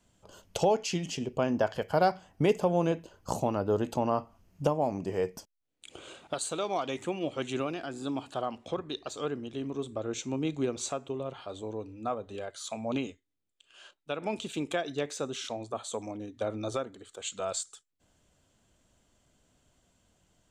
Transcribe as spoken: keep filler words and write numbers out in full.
تا چهل تا چهل و پنج دقیقه را می توانید خانه‌داریتان دوام دهید. السلام علیکم مهاجران عزیز محترم. قرب اسعار ملی امروز برای شما میگویم صد دلار هزار و نود و یک سامانی در بانک فینکا صد و شانزده سامانی در نظر گرفته شده است.